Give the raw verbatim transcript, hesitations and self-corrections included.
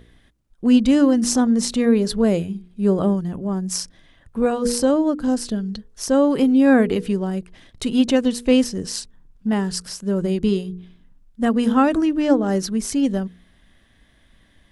We do, in some mysterious way, you'll own at once, grow so accustomed, so inured, if you like, to each other's faces, masks though they be, that we hardly realize we see them.